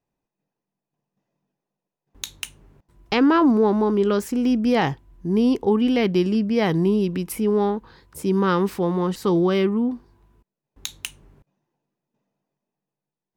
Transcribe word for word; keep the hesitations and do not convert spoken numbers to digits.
Ẹ má mú ọmọ mi lọ sí Libya. Ní orílẹ̀-èdè Libya ní ibi tí wọ́n ti máa ń fọmọ ṣòwò ẹrú.